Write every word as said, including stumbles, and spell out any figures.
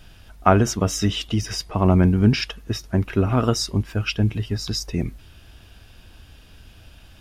Alles, was sich dieses Parlament wünscht, ist ein klares und verständliches System.